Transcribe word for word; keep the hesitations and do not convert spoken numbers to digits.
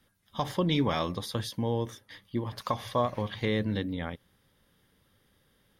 Hoffwn i weld os oes modd i'w atgoffa o'r hen luniau.